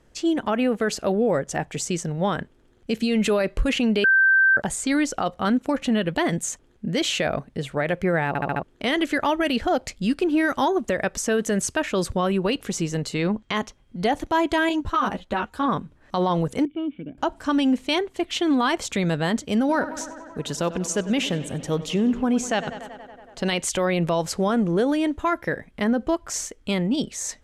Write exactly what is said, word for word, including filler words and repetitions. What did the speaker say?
Teen Audioverse Awards after Season one. If you enjoy Pushing Daisies, a series of unfortunate events, this show is right up your alley. And if you're already hooked, you can hear all of their episodes and specials while you wait for Season two at death by dying pod dot com, along with info for the upcoming fanfiction livestream event in the works, which is open to submissions until June twenty-seventh. Tonight's story involves one Lillian Parker and the book's Annice,